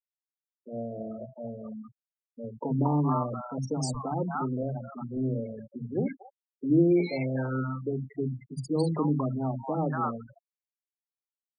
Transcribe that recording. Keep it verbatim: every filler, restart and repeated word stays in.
euh, euh, euh, comment euh, passer en table pour leur activer euh, toujours. Et euh, cette discussion que nous avons à table